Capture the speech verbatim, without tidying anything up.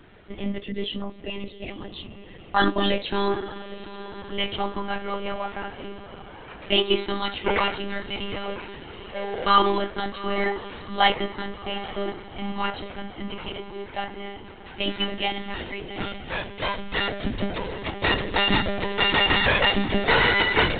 in the traditional Spanish sandwich. Pan con lechon, lechon con arroz y aguacate. Thank you so much for watching our videos. Follow us on Twitter, like us on Facebook, and watch us on syndicated news dot net. Thank you again and have a great night.